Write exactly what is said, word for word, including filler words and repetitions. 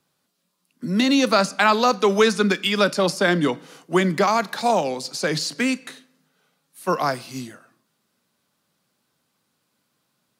Many of us, and I love the wisdom that Eli tells Samuel, when God calls, say, speak, for I hear.